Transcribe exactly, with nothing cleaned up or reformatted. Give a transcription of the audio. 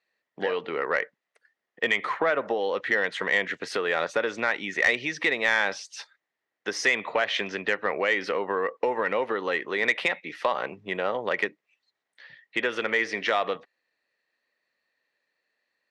loyal yeah. to it, right? An incredible appearance from Andrew Vasiliadis. That is not easy. I mean, he's getting asked the same questions in different ways over over and over lately, and it can't be fun, you know? Like it he does an amazing job of